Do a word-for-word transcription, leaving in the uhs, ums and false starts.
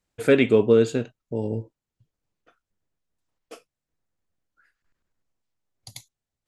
Férico puede ser. O...